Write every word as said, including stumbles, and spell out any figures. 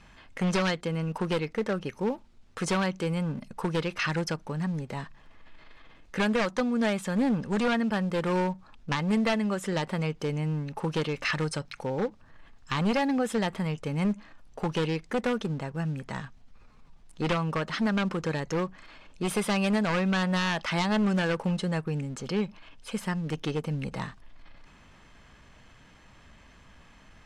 긍정할 때는 고개를 끄덕이고 부정할 때는 고개를 가로젓곤 합니다. 그런데 어떤 문화에서는 우리와는 반대로 맞는다는 것을 나타낼 때는 고개를 가로젓고 아니라는 것을 나타낼 때는 고개를 끄덕인다고 합니다. 이런 것 하나만 보더라도 이 세상에는 얼마나 다양한 문화가 공존하고 있는지를 새삼 느끼게 됩니다.